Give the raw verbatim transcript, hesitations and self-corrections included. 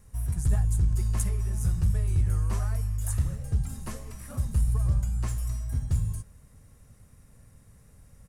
Cause that's what dictators are made of, right? Where do they come from?